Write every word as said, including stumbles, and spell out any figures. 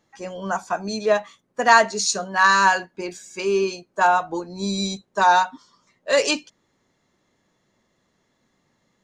que uma família tradicional, perfeita, bonita, e